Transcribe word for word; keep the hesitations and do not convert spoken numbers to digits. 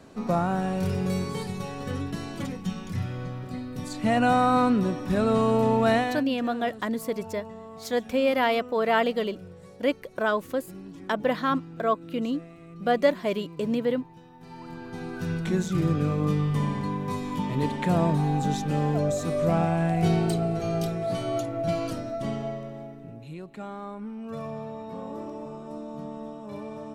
നിയമങ്ങൾ അനുസരിച്ച് ശ്രദ്ധേയരായ പോരാളികളിൽ Rick Roufus, Abraham റോക്യുനി, Badr Hari എന്നിവരും